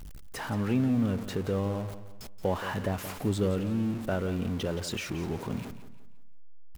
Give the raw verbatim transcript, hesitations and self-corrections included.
تمرین اون ابتدا با هدف گذاری برای این جلسه شروع بکنیم.